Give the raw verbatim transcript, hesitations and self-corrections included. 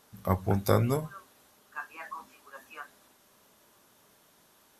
Apuntando. Cambiar configuración.